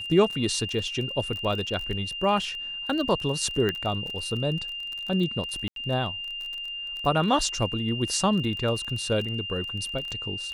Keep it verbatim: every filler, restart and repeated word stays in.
the obvious suggestion offered by the Japanese brush and the bottle of spirit gum or cement, I need not speak now. But I must trouble you with some details concerning the broken spectacles.